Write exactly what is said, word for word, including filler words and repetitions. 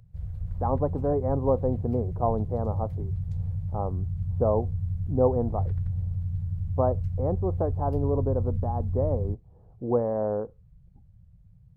Sounds like a very Angela thing to me, calling Pam a hussy. Um, so, no invite. But Angela starts having a little bit of a bad day where